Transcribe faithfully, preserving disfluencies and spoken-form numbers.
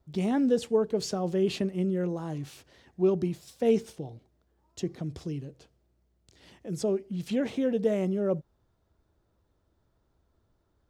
began this work of salvation in your life will be faithful to complete it. And so if you're here today and you're a